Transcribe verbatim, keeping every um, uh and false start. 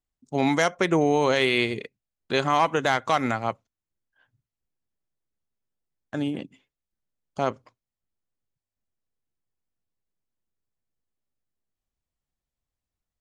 ผมแวบไปดูไอ้ The House of the Dragon นะครับอันนี้ครับ